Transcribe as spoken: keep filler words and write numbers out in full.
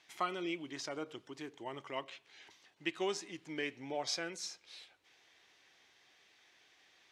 Finally, we decided to put it at one o'clock because it made more sense.